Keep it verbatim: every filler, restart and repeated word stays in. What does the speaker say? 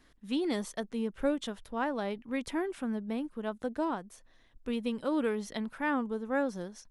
Venus, at the approach of twilight, returned from the banquet of the gods, breathing odors and crowned with roses.